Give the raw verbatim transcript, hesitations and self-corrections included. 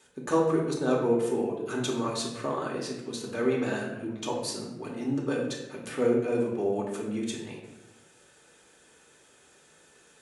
The culprit was now brought forward, and to my surprise it was the very man whom Thompson, when in the boat, had thrown overboard for mutiny.